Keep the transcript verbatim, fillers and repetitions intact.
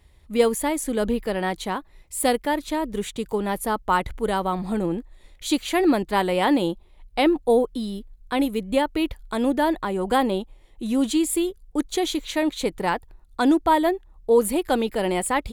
व्यवसाय सुलभीकरणाच्या सरकारच्या दृष्टीकोनाचा पाठपुरावा म्हणून शिक्षण मंत्रालयाने, एमओई आणि विद्यापीठ अनुदान आयोगाने यूजीसी उच्च शिक्षण क्षेत्रात अनुपालन ओझे कमी करण्यासाठी